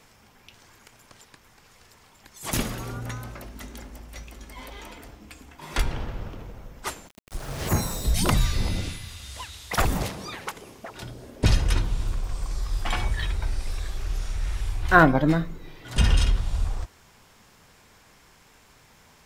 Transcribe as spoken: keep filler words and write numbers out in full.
Ah, warte mal.